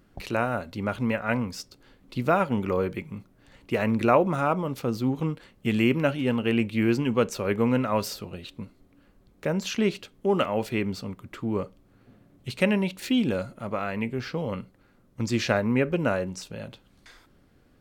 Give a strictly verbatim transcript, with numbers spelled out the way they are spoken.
Klar, die machen mir Angst. Die wahren Gläubigen, die einen Glauben haben und versuchen, ihr Leben nach ihren religiösen Überzeugungen auszurichten. Ganz schlicht, ohne Aufhebens und Getue. Ich kenne nicht viele, aber einige schon. Und sie scheinen mir beneidenswert.